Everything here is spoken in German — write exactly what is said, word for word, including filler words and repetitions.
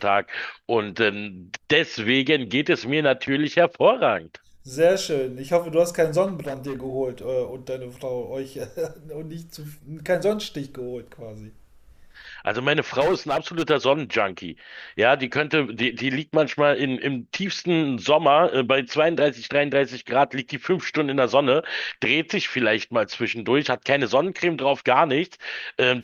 Tag. Und ähm, deswegen geht es mir natürlich hervorragend. Sehr schön. Ich hoffe, du hast keinen Sonnenbrand dir geholt äh, und deine Frau euch äh, und nicht zu, keinen Sonnenstich geholt quasi. Also meine Frau ist ein absoluter Sonnenjunkie. Ja, die könnte, die, die liegt manchmal in, im tiefsten Sommer äh, bei zweiunddreißig, dreiunddreißig Grad, liegt die fünf Stunden in der Sonne, dreht sich vielleicht mal zwischendurch, hat keine Sonnencreme drauf, gar nichts. Ähm,